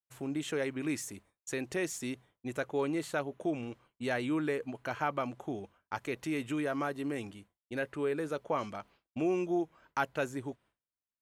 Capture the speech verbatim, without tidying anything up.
mafundisho ya ibilisi. Sentensi, nitakuonyesha hukumu ya yule kahaba mkuu aketie juu ya maji mengi, inatueleza kwamba Mungu atazihukumu